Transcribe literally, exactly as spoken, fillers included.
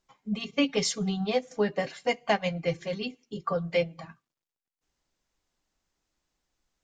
Dice que su niñez fue perfectamente feliz y contenta.